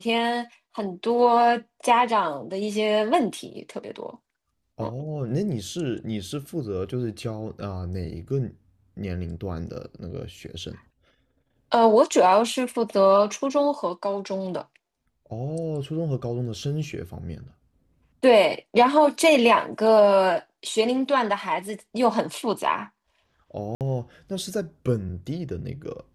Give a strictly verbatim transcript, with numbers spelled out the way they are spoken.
天很多家长的一些问题特别多。嗯。哦，那你是你是负责就是教啊、哪一个年龄段的那个学生？呃，我主要是负责初中和高中的。哦，初中和高中的升学方面的。对，然后这两个学龄段的孩子又很复杂。哦，那是在本地的那个